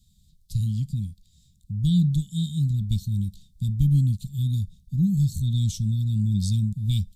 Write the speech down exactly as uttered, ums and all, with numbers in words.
تهیه کنید. با دعا آن را بخوانید و ببینید که آیا روح خدا شما را ملزم و